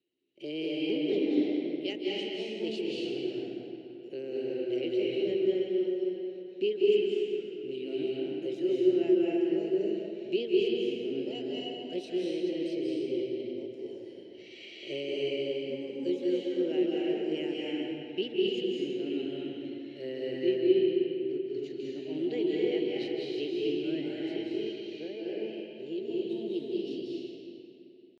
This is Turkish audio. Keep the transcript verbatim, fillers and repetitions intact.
Eee, değil mi? Yaklaşık on beş milyon eee, bir buçuk milyonu aşı okuyorlar, bir buçuk milyonu da aşı üretim sürecini okuyor. Eee, bu özel okullarda yani bir buçuk milyonun eee, bir buçuk milyonu onda bile yaklaşık yüz elli bin öğrenci böyle yirmi otuz binlik